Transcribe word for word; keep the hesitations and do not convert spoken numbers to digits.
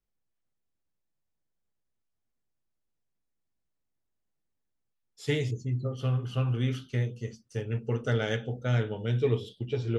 Sí, sí, sí, son, son, son riffs que, que este, no importa la época, el momento, los escuchas y luego